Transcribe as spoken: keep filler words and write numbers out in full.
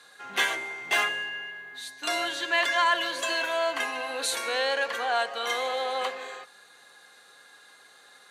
Στους μεγάλους δρόμους περπατώ.